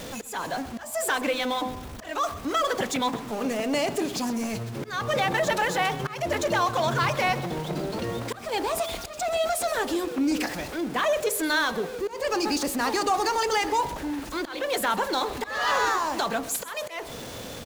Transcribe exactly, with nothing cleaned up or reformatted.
Sada se zagrejemo. Prvo, malo da trčimo. O ne, ne trčanje. Napolje, brže, brže. Hajde, trčite okolo, hajde. Kakve veze? Trčanje ima sa magijom. Nikakve. Daje ti snagu. Ne treba mi više snage od ovoga, molim lepo. Da li vam je zabavno? Da. Dobro, stanite.